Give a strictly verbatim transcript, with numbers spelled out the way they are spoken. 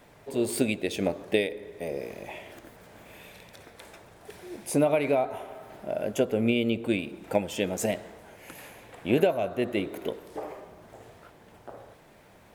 過ぎてしまって、えー、つながりがちょっと見えにくいかもしれません。ユダが出ていくと、